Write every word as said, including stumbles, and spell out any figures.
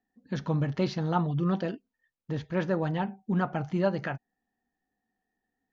es converteix en l'amo d'un hotel després de guanyar una partida de cartes.